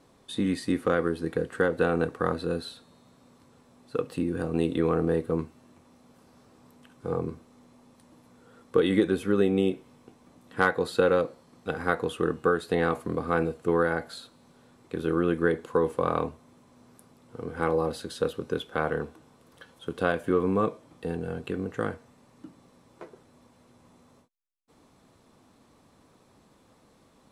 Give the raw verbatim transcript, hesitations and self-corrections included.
C D C fibers that got trapped down in that process. It's up to you how neat you want to make them. Um, but you get this really neat hackle setup. That hackle sort of bursting out from behind the thorax. Gives a really great profile. Um, had a lot of success with this pattern. So tie a few of them up and uh, give them a try.